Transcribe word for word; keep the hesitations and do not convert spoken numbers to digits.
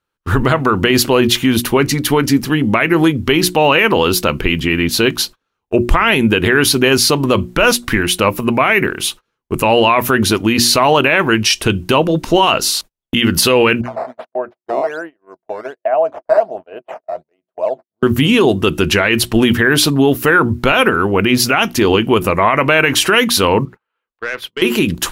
Remember, Baseball H Q's twenty twenty-three Minor League Baseball analyst on page eighty-six opined that Harrison has some of the best pure stuff in the minors, with all offerings at least solid average to double plus. Even so, N B C Sports Go area reporter Alex Pavlovich on May twelfth revealed that the Giants believe Harrison will fare better when he's not dealing with an automatic strike zone, perhaps making